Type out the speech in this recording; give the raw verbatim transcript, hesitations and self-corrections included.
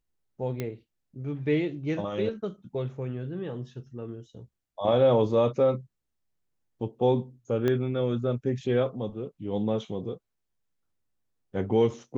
Bogey. Bu Bale, Gareth Aynen. Bale da golf oynuyor değil mi? Yanlış hatırlamıyorsam. Aynen, o zaten futbol kariyerine o yüzden pek şey yapmadı, yoğunlaşmadı. Ya golf